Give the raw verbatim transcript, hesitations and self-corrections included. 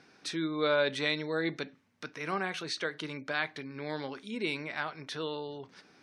to uh, January, but but they don't actually start getting back to normal eating out until